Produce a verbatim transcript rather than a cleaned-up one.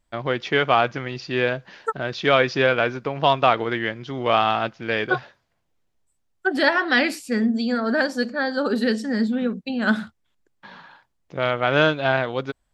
能会缺乏这么一些，呃，需要一些来自东方大国的援助啊之类的。我觉得还蛮神经的。我当时看到之后，我觉得这人是不是有病啊？对，反正哎，我只